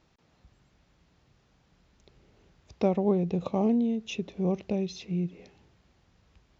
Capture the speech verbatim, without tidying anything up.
второе дыхание четвертая серия